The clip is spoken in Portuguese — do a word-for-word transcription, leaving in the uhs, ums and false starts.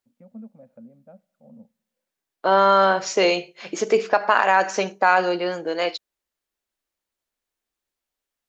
Porque eu, quando eu começo a ler, me dá sono. Ah, sei. E você tem que ficar parado, sentado, olhando, né?